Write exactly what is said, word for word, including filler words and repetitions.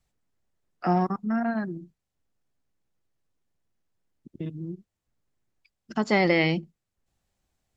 อ๋ออืมเข้าใจเลย